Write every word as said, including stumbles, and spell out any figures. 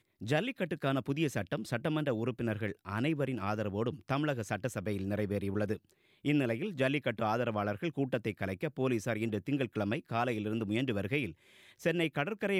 ஜல்லிக்கட்டுக்கான புதிய சட்டம் சட்டமன்ற உறுப்பினர்கள் அனைவரின் ஆதரவோடும் தமிழக சட்டசபையில் நிறைவேறியுள்ளது. இந்நிலையில் ஜல்லிக்கட்டு ஆதரவாளர்கள் கூட்டத்தை கலைக்க போலீசார் இன்று திங்கட்கிழமை காலையிலிருந்து முயன்று வருகையில் சென்னை கடற்கரை